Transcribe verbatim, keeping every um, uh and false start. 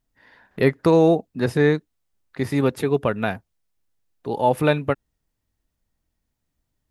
एक तो जैसे किसी बच्चे को पढ़ना है तो ऑफलाइन